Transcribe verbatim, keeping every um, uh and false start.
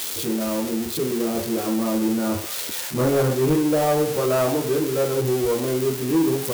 ومن سيئات أعمالنا من يهده الله فلا مضل له ومن يضلل